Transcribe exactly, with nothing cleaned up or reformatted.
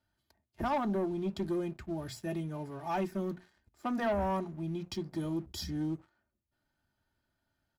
Calendar, we need to go into our setting of our iPhone. From there on, we need to go to